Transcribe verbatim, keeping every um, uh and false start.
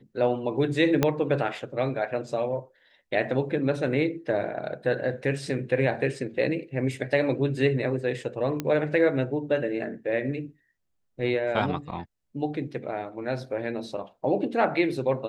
لو مجهود ذهني برضه بتاع الشطرنج عشان صعبة. يعني انت ممكن مثلا ايه ت- ت- ترسم، ترجع ترسم تاني. هي مش محتاجة مجهود ذهني قوي زي الشطرنج، ولا محتاجة مجهود بدني، يعني فاهمني. هي فاهمك ممكن اه. ممكن تبقى مناسبة هنا الصراحة، أو ممكن تلعب جيمز برضه.